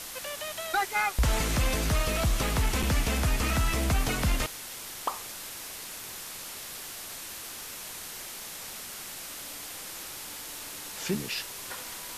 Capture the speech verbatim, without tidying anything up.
Back out! Finish.